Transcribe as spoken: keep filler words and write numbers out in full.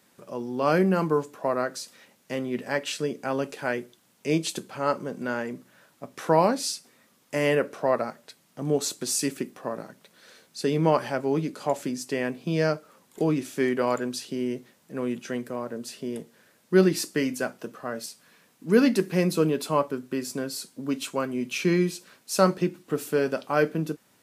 a low number of products, and you'd actually allocate each department name a price and a product, a more specific product. So you might have all your coffees down here, all your food items here, and all your drink items here. Really speeds up the process. Really depends on your type of business, which one you choose. Some people prefer the open to